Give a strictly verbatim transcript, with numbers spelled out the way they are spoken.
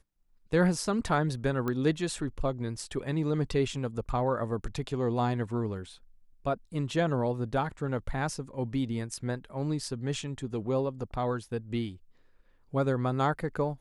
There has sometimes been a religious repugnance to any limitation of the power of a particular line of rulers, but in general the doctrine of passive obedience meant only submission to the will of the powers that be, whether monarchical